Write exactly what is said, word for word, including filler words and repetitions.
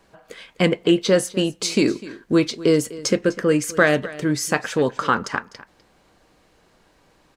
and H S V two, which is typically spread through sexual contact.